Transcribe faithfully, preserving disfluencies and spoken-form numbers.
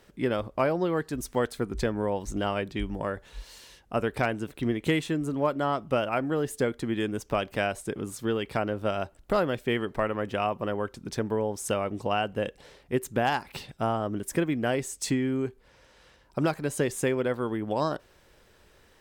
you know, I only worked in sports for the Timberwolves, and now I do more other kinds of communications and whatnot, but I'm really stoked to be doing this podcast. It was really kind of uh, probably my favorite part of my job when I worked at the Timberwolves, so I'm glad that it's back. Um, and it's going to be nice to, I'm not going to say say whatever we want.